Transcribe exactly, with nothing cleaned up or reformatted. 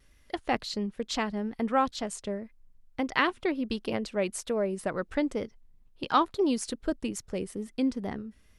affection for Chatham and Rochester, and after he began to write stories that were printed, he often used to put these places into them.